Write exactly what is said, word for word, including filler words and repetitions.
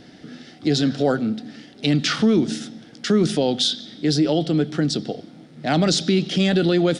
is important. And truth, truth, folks, is the ultimate principle. And I'm going to speak candidly with